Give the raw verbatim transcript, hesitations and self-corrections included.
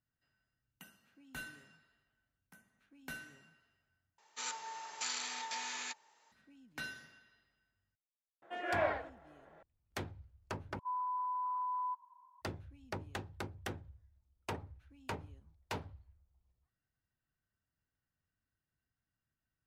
Preview. Preview. Preview. Preview. Preview.